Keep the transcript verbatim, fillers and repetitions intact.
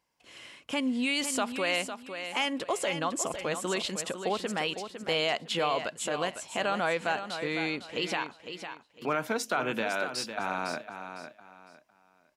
can use can software, use software and also and non-software also solutions, non-software to, automate to automate their job. Their so job. let's head so on let's over head on to over Peter. Peter. When I first started out, uh, uh,